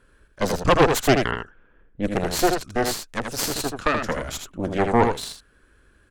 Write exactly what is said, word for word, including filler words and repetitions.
As a public speaker, you can assist this emphasis of contrast with your voice.